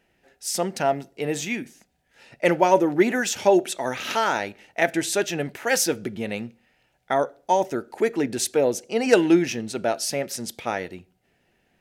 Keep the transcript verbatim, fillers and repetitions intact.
sometimes in his youth. And while the reader's hopes are high after such an impressive beginning, our author quickly dispels any illusions about Samson's piety.